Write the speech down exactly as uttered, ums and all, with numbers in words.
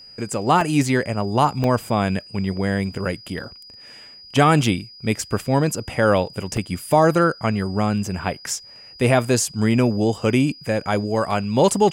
but it's a lot easier and a lot more fun when you're wearing the right gear. Janji makes performance apparel that'll take you farther on your runs and hikes. They have this merino wool hoodie that I wore on multiple